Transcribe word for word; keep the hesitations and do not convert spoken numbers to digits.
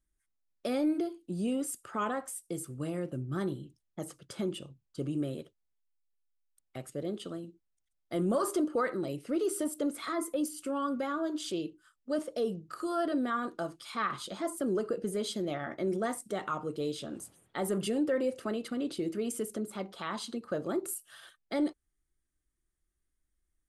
End-use products is where the money has the potential to be made exponentially. And most importantly, three D Systems has a strong balance sheet with a good amount of cash. It has some liquid position there and less debt obligations. As of June thirtieth, twenty twenty-two, three D Systems had cash and equivalents and